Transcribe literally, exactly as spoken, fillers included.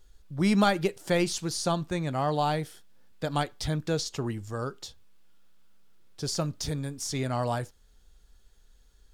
we might get faced with something in our life that might tempt us to revert to some tendency in our life.